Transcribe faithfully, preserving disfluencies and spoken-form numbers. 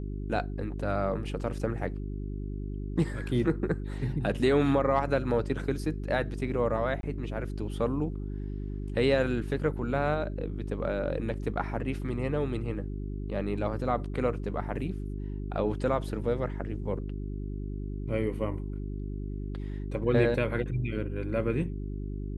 لا انت مش هتعرف تعمل حاجه. اكيد. هتلاقيهم مره واحده المواتير خلصت، قاعد بتجري ورا واحد مش عارف توصل له. هي الفكره كلها بتبقى انك تبقى حريف من هنا ومن هنا. يعني لو هتلعب كيلر تبقى حريف، او تلعب سرفايفر حريف برضه. ايوه فاهمك. طب قول لي، أه بتلعب حاجات تانية غير اللعبة دي؟